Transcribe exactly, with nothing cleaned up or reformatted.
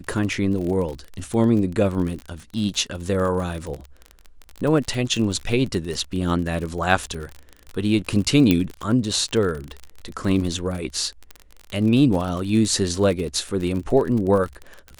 country in the world, informing the government of each of their arrival. No attention was paid to this beyond that of laughter, but he had continued, undisturbed, to claim his rights, and meanwhile used his legates for the important work of